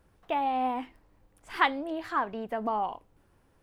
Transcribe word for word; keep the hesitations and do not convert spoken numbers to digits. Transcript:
แกฉันมีข่าวดีจะบอก